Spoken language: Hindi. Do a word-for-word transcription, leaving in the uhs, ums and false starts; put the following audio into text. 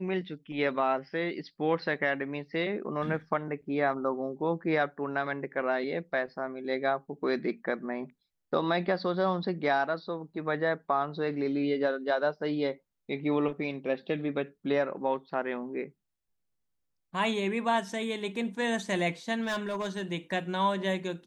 मिल चुकी है बाहर से, स्पोर्ट्स एकेडमी से उन्होंने फंड किया हम लोगों को कि आप टूर्नामेंट कराइए, पैसा मिलेगा आपको, कोई दिक्कत नहीं। तो मैं क्या सोच रहा हूँ, उनसे ग्यारह सौ की बजाय पाँच सौ एक ले लीजिए, ज्यादा ज्यादा सही है, क्योंकि वो लोग भी इंटरेस्टेड भी प्लेयर बहुत सारे होंगे। हाँ ये भी बात सही है, लेकिन फिर सिलेक्शन में हम लोगों से दिक्कत ना हो जाए, क्योंकि